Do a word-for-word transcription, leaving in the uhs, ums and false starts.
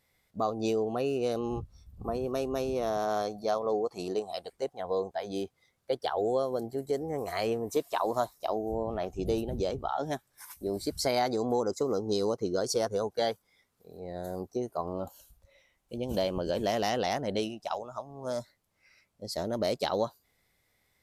bao nhiêu mấy mấy mấy mấy uh, giao lưu thì liên hệ trực tiếp nhà vườn, tại vì cái chậu bên chú Chính ngại mình ship chậu thôi, chậu này thì đi nó dễ vỡ ha, dù ship xe dù mua được số lượng nhiều thì gửi xe thì ok, thì, uh, chứ còn cái vấn đề mà gửi lẻ lẻ lẻ này đi cái chậu nó không uh, sợ nó bể chậu á.